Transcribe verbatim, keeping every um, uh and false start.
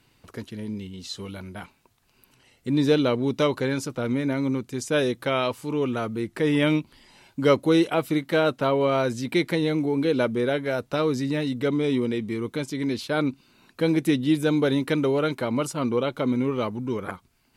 kan cine ni solanda inni zalla bu taw karen sata mena ngano te sai ka furo labe kayan ga koi Afrika tawa zike kayan gonge labera ga taw zinya igame yone bero kan sigine shan kan gite ji zambarin kan da waran kamar sandora kaminur rabu dora